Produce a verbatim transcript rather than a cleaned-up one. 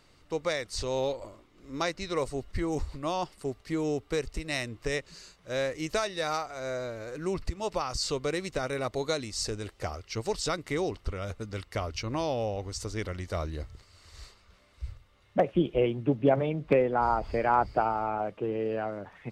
Questo pezzo mai titolo fu più, no? fu più pertinente, eh, Italia eh, l'ultimo passo per evitare l'apocalisse del calcio, forse anche oltre eh, del calcio, no? Questa sera l'Italia. Beh sì, è indubbiamente la serata che,